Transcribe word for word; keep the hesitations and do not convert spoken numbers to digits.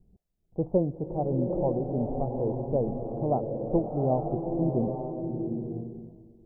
The Saints Academy College in Plateau State collapsed shortly after students